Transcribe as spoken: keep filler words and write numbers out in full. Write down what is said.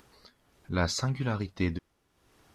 La singularité de